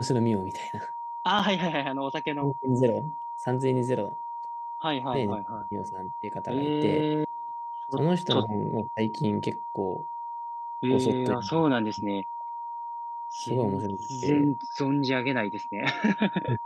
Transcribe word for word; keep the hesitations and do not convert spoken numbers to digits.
白見ようみたいな。ああ、はいはいはい、あの、お酒の。ゼロ、さんぜんえんにゼロはいはいで、はいはみおさんっていう方い。がいて、ええー、ちその人ょっと、の本を最近結構ごそっええー、あ、と読んで、そうなんですね。すごい面全白くて、然存じ上げないですね。